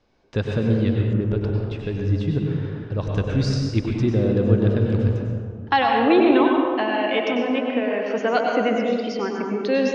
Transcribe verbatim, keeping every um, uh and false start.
ta famille ne voulait pas trop que tu fasses des études, alors tu as plus écouté la, la voix de la famille en fait. Alors oui et non, euh, étant donné que faut savoir, c'est des études qui sont assez coûteuses.